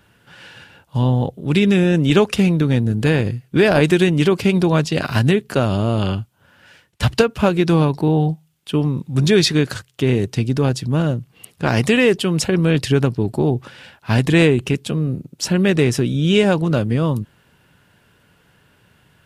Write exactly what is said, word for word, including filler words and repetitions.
어, 우리는 이렇게 행동했는데 왜 아이들은 이렇게 행동하지 않을까 답답하기도 하고 좀 문제의식을 갖게 되기도 하지만 아이들의 좀 삶을 들여다보고 아이들의 이렇게 좀 삶에 대해서 이해하고 나면